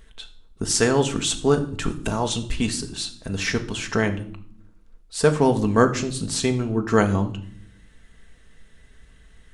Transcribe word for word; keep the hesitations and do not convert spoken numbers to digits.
The sails were split into a thousand pieces, and the ship was stranded. Several of the merchants and seamen were drowned,